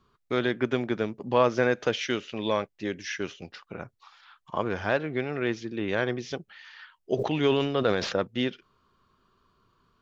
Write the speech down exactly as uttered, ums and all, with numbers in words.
Böyle gıdım gıdım. Bazene taşıyorsun, lang diye düşüyorsun çukura. Abi her günün rezilliği. Yani bizim okul yolunda da mesela bir